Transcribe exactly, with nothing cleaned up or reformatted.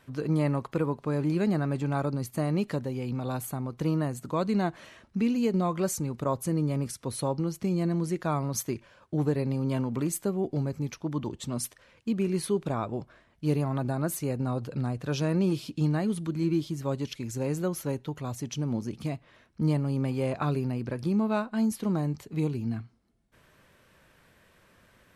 Od njenog prvog pojavljivanja na međunarodnoj sceni, kada je imala samo trinaest godina, bili jednoglasni u proceni njenih sposobnosti i njene muzikalnosti, uvereni u njenu blistavu umetničku budućnost. I bili su u pravu, jer je ona danas jedna od najtraženijih i najuzbudljivijih izvođačkih zvezda u svetu klasične muzike. Njeno ime je Alina Ibragimova, a instrument violina.